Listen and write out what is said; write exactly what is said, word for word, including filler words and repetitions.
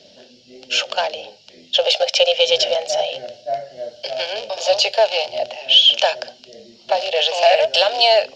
Szukali, żebyśmy chcieli wiedzieć więcej. Mhm. Zaciekawienie też. Tak. Pani reżyser? Dla mnie